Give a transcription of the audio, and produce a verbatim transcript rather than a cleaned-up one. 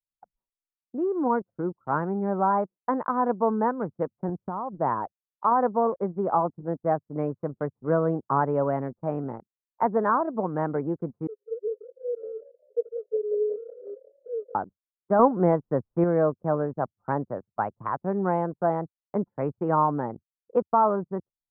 Need more true crime in your life? An Audible membership can solve that. Audible is the ultimate destination for thrilling audio entertainment. As an Audible member, you can choose. Don't miss The Serial Killer's Apprentice by Katherine Ransland and Tracy Ullman. It follows the